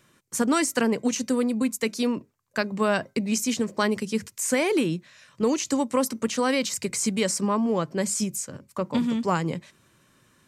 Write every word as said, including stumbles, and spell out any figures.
с одной стороны, учат его не быть таким как бы эгоистичным в плане каких-то целей, но учат его просто по-человечески к себе самому относиться в каком-то mm-hmm. плане.